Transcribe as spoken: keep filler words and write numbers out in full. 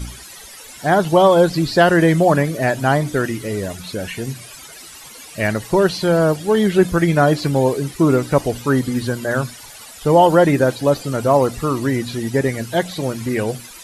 as well as the Saturday morning at nine thirty a m session. And of course, uh, we're usually pretty nice, and we'll include a couple freebies in there. So already that's less than a dollar per read, so you're getting an excellent deal.